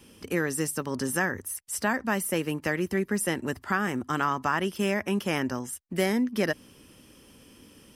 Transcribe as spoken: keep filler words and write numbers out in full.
Irresistible desserts. Start by saving thirty-three percent with Prime on all body care and candles. Then get a